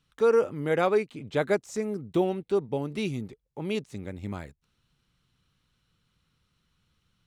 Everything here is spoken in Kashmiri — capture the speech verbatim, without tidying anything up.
کٔر میواڑٕکۍ جگت سنگھ دوم تہٕ بوُندی ہٕنٛدۍ اُمید سنگھن حمایت۔